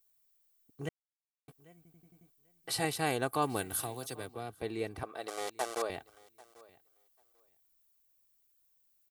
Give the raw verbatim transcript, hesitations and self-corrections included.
ใช่ใช่แล้วก็เหมือนเขาก็จะแบบว่าไปเรียนทำแอนิเมชันด้วยอ่ะ